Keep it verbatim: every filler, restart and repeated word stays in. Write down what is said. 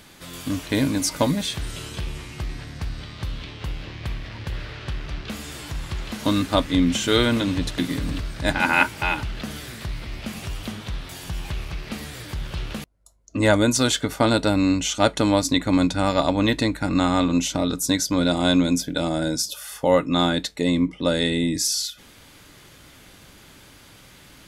Okay, und jetzt komme ich. Und habe ihm schön einen Hit gegeben. Ja, wenn es euch gefallen hat, dann schreibt doch was in die Kommentare, abonniert den Kanal und schaltet das nächste Mal wieder ein, wenn es wieder heißt Fortnite Gameplays.